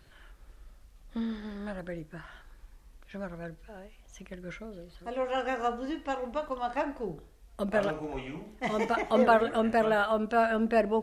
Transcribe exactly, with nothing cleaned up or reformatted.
Je ne me rappelle pas. Je me rappelle pas. C'est quelque chose. Ça. Alors, vous ne parlez pas comme un canco. On parle, on, par, on, parle, on, parle, on, parle, on perd beaucoup.